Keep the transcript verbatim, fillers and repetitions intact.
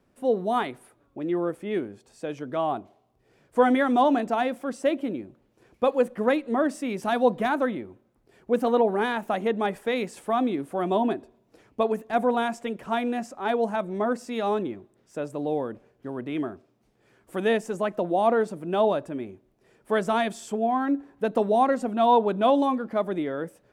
faithful wife when you were refused, says your God. For a mere moment I have forsaken you, but with great mercies I will gather you. With a little wrath I hid my face from you for a moment, but with everlasting kindness I will have mercy on you, says the Lord, your Redeemer. For this is like the waters of Noah to me. For as I have sworn that the waters of Noah would no longer cover the earth,